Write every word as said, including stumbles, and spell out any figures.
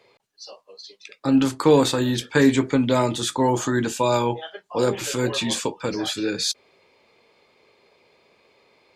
And of course I use page up and down to scroll through the file, although I prefer to use foot pedals for this.